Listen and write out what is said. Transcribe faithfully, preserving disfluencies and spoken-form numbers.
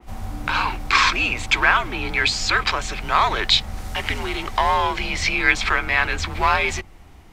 Oh, please drown me in your surplus of knowledge. I've been waiting all these years for a man as wise